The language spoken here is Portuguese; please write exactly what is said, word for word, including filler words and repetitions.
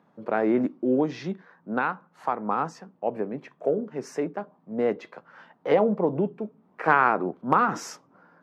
comprar ele hoje na farmácia, obviamente com receita médica. É um produto caro, mas